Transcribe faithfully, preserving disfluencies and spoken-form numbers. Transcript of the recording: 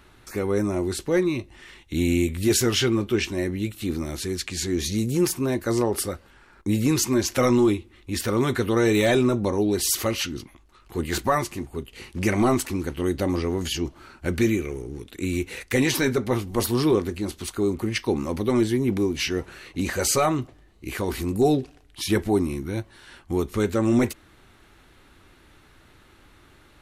война в Испании, и где совершенно точно и объективно Советский Союз единственный оказался единственной страной, и страной, которая реально боролась с фашизмом. Хоть испанским, хоть германским, который там уже вовсю оперировал. Вот. И, конечно, это послужило таким спусковым крючком. Но потом, извини, был еще и Хасан, и Халхингол с Японией, да. Вот, поэтому мотив...